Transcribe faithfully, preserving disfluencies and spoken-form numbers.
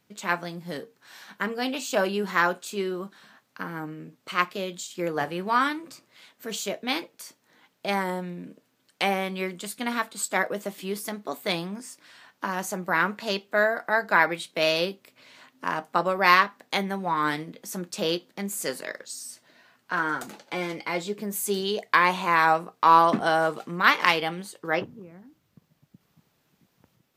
traveling hoop. I'm going to show you how to um, package your Levy wand for shipment. Um, and you're just going to have to start with a few simple things. Uh, some brown paper or garbage bag, uh, bubble wrap and the wand, some tape and scissors. Um, and as you can see, I have all of my items right here.